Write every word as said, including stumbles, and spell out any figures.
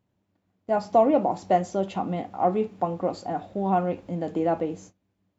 there are story about Spencer Chapman Ariff Bongso and Ho Rih Hwa in the database